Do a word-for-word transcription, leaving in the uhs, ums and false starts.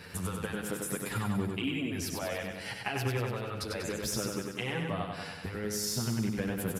the benefits that come with eating this way. And as we're going to learn on today's episode with Amber, there are so many benefits